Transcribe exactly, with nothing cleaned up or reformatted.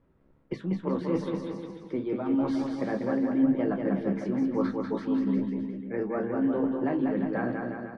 Es un proceso que llevamos gradualmente a la perfección posible, resguardando la libertad,